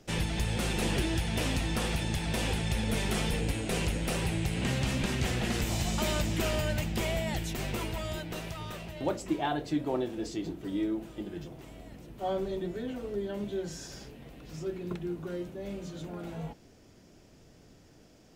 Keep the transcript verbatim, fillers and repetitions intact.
What's the attitude going into this season for you individually? Um, individually, I'm just, just looking to do great things. Just want to